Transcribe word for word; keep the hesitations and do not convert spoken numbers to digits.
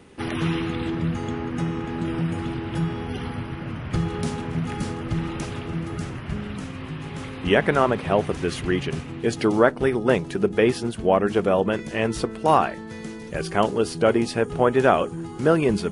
The economic health of this region is directly linked to the basin's water development and supply. As countless studies have pointed out, millions of